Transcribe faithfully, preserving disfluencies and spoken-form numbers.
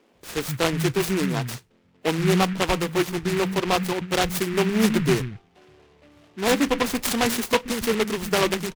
Przestańcie to zmieniać. On nie ma prawa dowodzić mobilną formacją operacyjną nigdy. Najlepiej po prostu trzymaj się sto pięćdziesiąt metrów z dala od jakiejś